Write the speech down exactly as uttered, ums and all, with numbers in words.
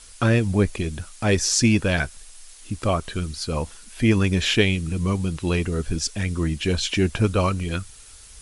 I am wicked, I see that, he thought to himself, feeling ashamed a moment later of his angry gesture to Donya.